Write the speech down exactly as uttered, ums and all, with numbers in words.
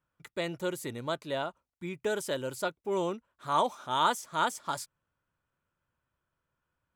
black panther सिनेमांतल्या Peter सेलर्साक पळोवन हांव हांस हांस हांस